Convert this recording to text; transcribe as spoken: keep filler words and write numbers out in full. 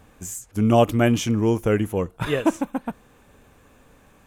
Do not mention Rule thirty-four. Yes.